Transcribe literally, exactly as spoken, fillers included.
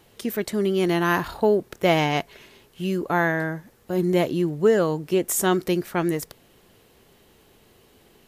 Thank you for tuning in, and I hope that you are and that you will get something from this